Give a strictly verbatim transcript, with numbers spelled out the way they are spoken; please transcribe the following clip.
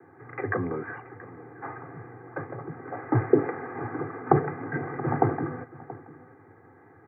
Kick him loose.